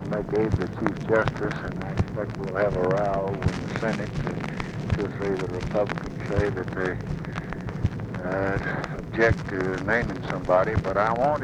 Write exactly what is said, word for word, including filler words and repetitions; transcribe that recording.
I gave the Chief Justice, and I expect we'll have a row in the Senate to, to say the Republicans say that they uh, object to naming somebody, but I want